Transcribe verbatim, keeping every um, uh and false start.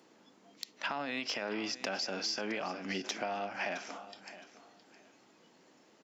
How many calories does a serving of Fritada have?